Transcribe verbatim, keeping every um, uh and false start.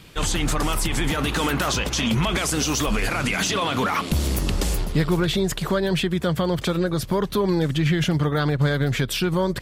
Najnowsze informacje, wywiady i komentarze, czyli magazyn żużlowy Radia Zielona Góra. Jakub Lesiński, kłaniam się, witam fanów czarnego sportu. W dzisiejszym programie pojawią się trzy wątki.